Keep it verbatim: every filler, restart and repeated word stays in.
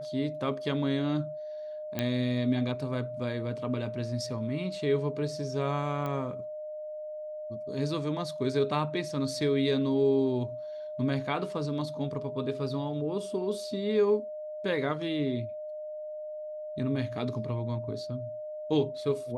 aqui e tal, porque amanhã é, minha gata vai, vai, vai trabalhar presencialmente, aí eu vou precisar resolver umas coisas. Eu tava pensando se eu ia no, no mercado fazer umas compras para poder fazer um almoço ou se eu pegava e ia no mercado e comprava alguma coisa, sabe? Ou se eu